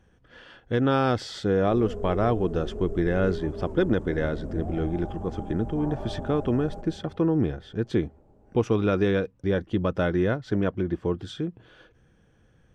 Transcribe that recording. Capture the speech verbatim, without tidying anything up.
Ένας ε, άλλος παράγοντας που επηρεάζει, θα πρέπει να επηρεάζει την επιλογή ηλεκτρικού αυτοκινήτου είναι φυσικά ο τομέας της αυτονομίας. Έτσι. Πόσο δηλαδή διαρκεί η μπαταρία σε μια πλήρη φόρτιση